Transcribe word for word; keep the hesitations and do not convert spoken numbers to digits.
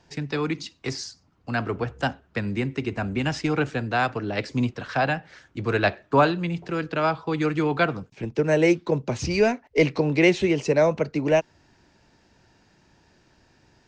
presidente Boric es una propuesta pendiente que también ha sido refrendada por la ex ministra Jara y por el actual ministro del Trabajo, Giorgio Bocardo. Frente a una ley compasiva, el Congreso y el Senado en particular